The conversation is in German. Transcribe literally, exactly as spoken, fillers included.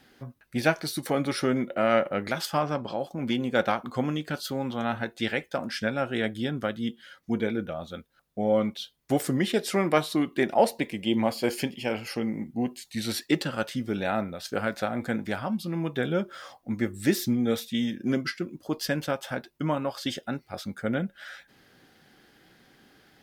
Wie sagtest du vorhin so schön, äh, Glasfaser brauchen weniger Datenkommunikation, sondern halt direkter und schneller reagieren, weil die Modelle da sind. Und wo für mich jetzt schon, was du den Ausblick gegeben hast, das finde ich ja schon gut, dieses iterative Lernen, dass wir halt sagen können, wir haben so eine Modelle und wir wissen, dass die in einem bestimmten Prozentsatz halt immer noch sich anpassen können.